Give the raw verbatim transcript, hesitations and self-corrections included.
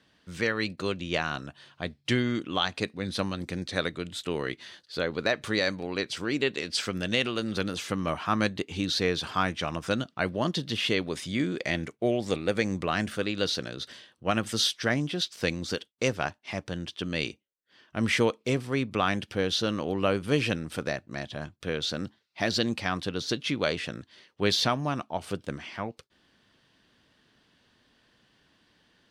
very good yarn. I do like it when someone can tell a good story. So with that preamble, let's read it. It's from the Netherlands and it's from Mohammed. He says, "Hi, Jonathan. I wanted to share with you and all the Living Blindfully listeners one of the strangest things that ever happened to me. I'm sure every blind person, or low vision for that matter, person, has encountered a situation where someone offered them help